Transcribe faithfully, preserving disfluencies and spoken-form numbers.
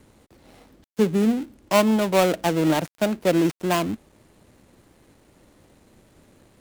Sovint, hom no vol adonar-se'n que l'Islam